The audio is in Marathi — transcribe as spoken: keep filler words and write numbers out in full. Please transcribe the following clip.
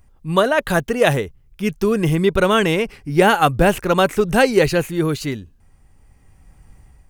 मला खात्री आहे की तू नेहमीप्रमाणे या अभ्यासक्रमातसुद्धा यशस्वी होशील.